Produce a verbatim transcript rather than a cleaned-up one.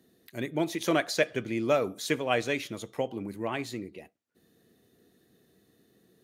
And it, once it's unacceptably low, civilization has a problem with rising again.